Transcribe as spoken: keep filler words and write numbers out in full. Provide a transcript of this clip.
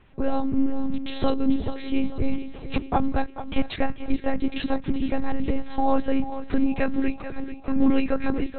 그럼 썩은 시대 밤과 대추가 일까지 추석 분위기가 나는데 서서히 분위기가 무르익어가고 무르익어가고 있어.